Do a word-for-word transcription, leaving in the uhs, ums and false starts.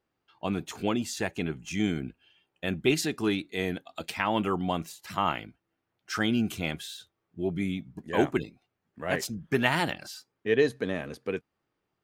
on the twenty-second of June. And basically in a calendar month's time, training camps will be yeah. opening. Right. That's bananas. It is bananas, but it,